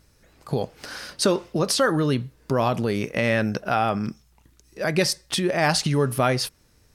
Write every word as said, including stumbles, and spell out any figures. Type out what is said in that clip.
Cool. So let's start really broadly. And um, I guess to ask your advice